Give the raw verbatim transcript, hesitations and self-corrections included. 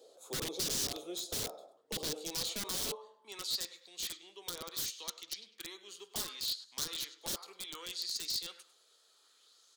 foram gerados no estado. No ranking nacional, Minas segue com o segundo maior estoque de empregos do país, mais de quatro milhões e seiscentos